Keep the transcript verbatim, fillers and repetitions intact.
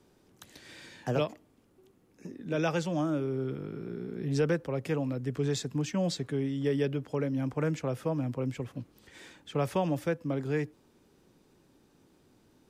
Alors, Alors la, la raison, hein, euh, Elisabeth, pour laquelle on a déposé cette motion, c'est qu'il y a, il y a deux problèmes. Il y a un problème sur la forme et un problème sur le fond. Sur la forme, en fait, malgré